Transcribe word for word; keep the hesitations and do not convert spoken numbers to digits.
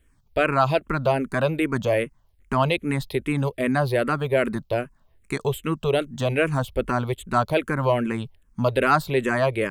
ਪਰ ਰਾਹਤ ਪ੍ਰਦਾਨ ਕਰਨ ਦੀ ਬਜਾਏ, ਟੌਨਿਕ ਨੇ ਸਥਿਤੀ ਨੂੰ ਇੰਨਾ ਜ਼ਿਆਦਾ ਵਿਗਾੜ ਦਿੱਤਾ ਕਿ ਉਸ ਨੂੰ ਤੁਰੰਤ ਜਨਰਲ ਹਸਪਤਾਲ ਵਿੱਚ ਦਾਖਲ ਕਰਵਾਉਣ ਲਈ ਮਦਰਾਸ ਲਿਜਾਇਆ ਗਿਆ।